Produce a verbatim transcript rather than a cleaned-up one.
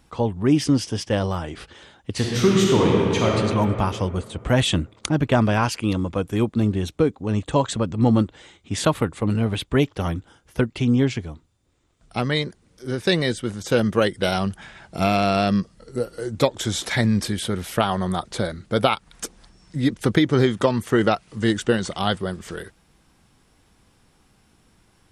called Reasons to Stay Alive. It's a true story of the Church's long battle with depression. I began by asking him about the opening to his book when he talks about the moment he suffered from a nervous breakdown thirteen years ago. I mean, the thing is with the term breakdown, um, the doctors tend to sort of frown on that term. But that, for people who've gone through that, the experience that I've went through,